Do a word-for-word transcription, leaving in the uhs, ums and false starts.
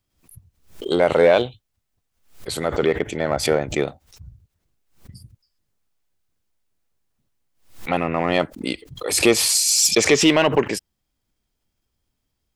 La real es una teoría que tiene demasiado sentido. Mano, no me... y- Es que es, es que sí, mano, porque